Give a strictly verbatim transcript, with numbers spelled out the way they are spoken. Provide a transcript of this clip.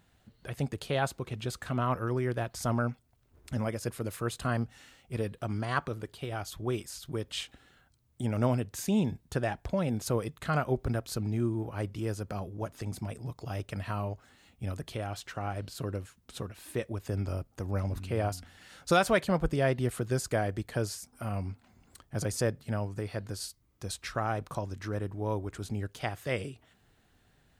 I think the Chaos book had just come out earlier that summer. And like I said, for the first time, it had a map of the Chaos Wastes, which, you know, no one had seen to that point. And so it kind of opened up some new ideas about what things might look like and how, you know, the Chaos tribes sort of sort of fit within the, the realm of mm-hmm. Chaos. So that's why I came up with the idea for this guy, because, um, as I said, you know, they had this this tribe called the Dreaded Woe, which was near Cathay.